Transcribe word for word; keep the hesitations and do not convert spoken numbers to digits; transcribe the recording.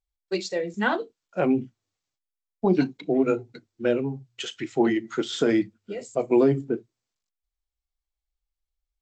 which there is none. Um, point of order, Madam, just before you proceed. Yes. I believe that